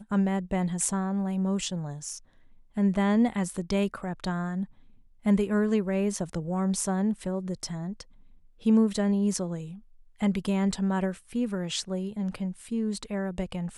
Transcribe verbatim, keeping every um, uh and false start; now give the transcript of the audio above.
Ahmed Ben Hassan lay motionless, and then, as the day crept on, and the early rays of the warm sun filled the tent, he moved uneasily and began to mutter feverishly in confused Arabic and